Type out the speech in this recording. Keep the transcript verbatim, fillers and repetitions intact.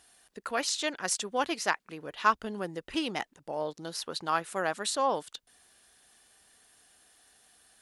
The question as to what exactly would happen when the pea met the baldness was now forever solved.